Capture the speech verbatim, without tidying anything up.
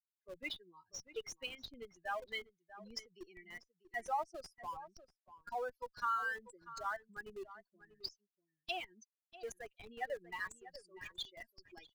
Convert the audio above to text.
prohibition laws, expansion and development and use of the internet has also spawned colorful cons and dark money-making corners. And just like any other massive social shift, like